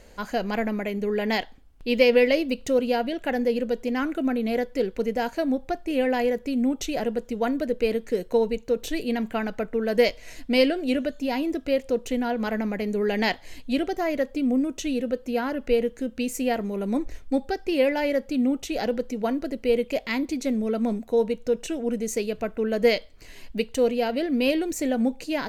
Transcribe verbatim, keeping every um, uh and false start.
ஆக மரணமடைந்துள்ளனர். இதேவேளை விக்டோரியாவில் கடந்த இருபத்தி நான்கு மணி நேரத்தில் புதிதாக முப்பத்தி ஏழாயிரத்தி நூற்றி அறுபத்தி ஒன்பது பேருக்கு கோவிட் தொற்று இனம் காணப்பட்டுள்ளது. மேலும் இருபத்தி ஐந்து பேர் தொற்றினால் மரணமடைந்துள்ளனர். இருபதாயிரத்தி முன்னூற்றி இருபத்தி ஆறு பேருக்கு பிசிஆர் மூலமும் முப்பத்தி ஏழாயிரத்தி நூற்றி அறுபத்தி ஒன்பது பேருக்கு ஆன்டிஜென் மூலமும் கோவிட் தொற்று உறுதி செய்யப்பட்டுள்ளது. விக்டோரியாவில் மேலும் சில முக்கிய